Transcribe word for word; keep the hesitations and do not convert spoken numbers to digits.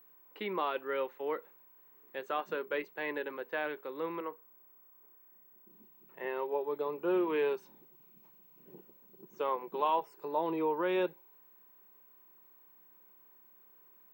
key mod rail for it. It's also base painted in metallic aluminum. And what we're going to do is some gloss colonial red.